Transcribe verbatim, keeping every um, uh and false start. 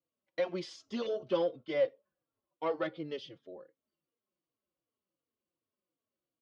and we still don't get our recognition for it.